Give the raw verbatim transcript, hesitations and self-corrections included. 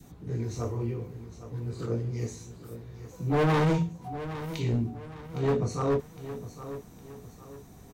del desarrollo de nuestra niñez. No hay quien haya pasado, haya pasado